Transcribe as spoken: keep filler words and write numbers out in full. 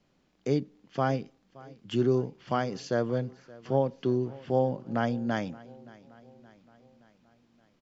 eight five zero five seven four two four nine nine